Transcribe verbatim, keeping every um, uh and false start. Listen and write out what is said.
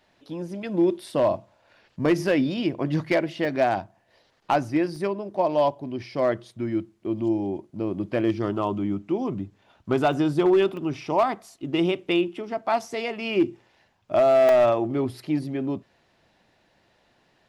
quinze minutos só. Mas aí, onde eu quero chegar, às vezes eu não coloco no Shorts do no, no, no telejornal do YouTube, mas às vezes eu entro no Shorts e de repente eu já passei ali uh, os meus quinze minutos.